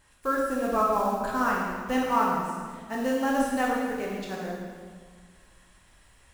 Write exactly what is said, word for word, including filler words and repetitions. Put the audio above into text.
First and above all, kind, then honest, and then let us never forget each other.